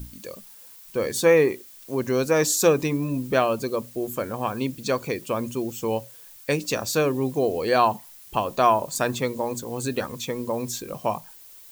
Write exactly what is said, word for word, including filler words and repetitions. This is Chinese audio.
的。对，所以我觉得在设定目标的这个部分的话，你比较可以专注说，哎，假设如果我要跑到三千公尺或是两千公尺的话，